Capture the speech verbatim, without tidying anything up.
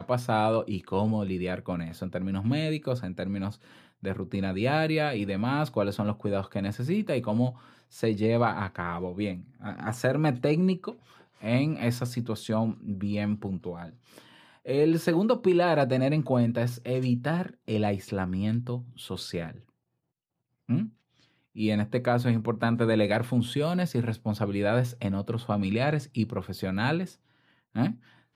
pasado y cómo lidiar con eso en términos médicos, en términos de rutina diaria y demás, cuáles son los cuidados que necesita y cómo se lleva a cabo. Bien, hacerme técnico en esa situación bien puntual. El segundo pilar a tener en cuenta es evitar el aislamiento social. ¿Mm? Y en este caso es importante delegar funciones y responsabilidades en otros familiares y profesionales, ¿eh?